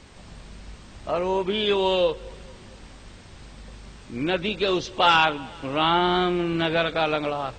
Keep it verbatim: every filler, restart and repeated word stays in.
और वो भी वो नदी के उस पार रामनगर का लंगड़ा।